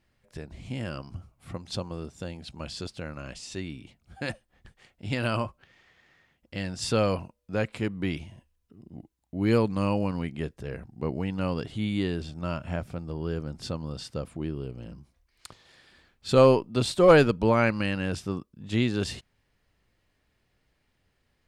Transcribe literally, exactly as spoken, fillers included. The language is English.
in him from some of the things my sister and I see, you know, and so that could be. We'll know when we get there, but we know that he is not having to live in some of the stuff we live in. So the story of the blind man is the Jesus